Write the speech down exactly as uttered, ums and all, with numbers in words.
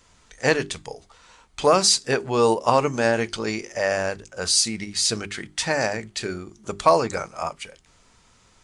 editable. Plus, it will automatically add a C D symmetry tag to the polygon object.